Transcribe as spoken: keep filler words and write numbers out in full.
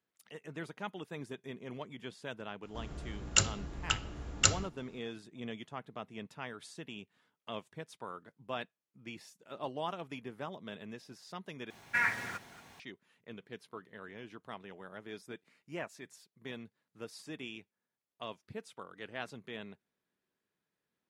There's a couple of things that in, in what you just said that I would like to unpack. One of them is, you know, you talked about the entire city of Pittsburgh, but the a lot of the development, and this is something that is issue in the Pittsburgh area, as you're probably aware of, is that, yes, it's been the city of Pittsburgh. It hasn't been